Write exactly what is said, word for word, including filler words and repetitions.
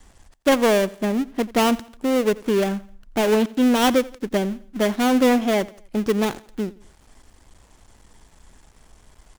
Several of them had gone to school with Thea, but when she nodded to them, they hung their heads and did not speak.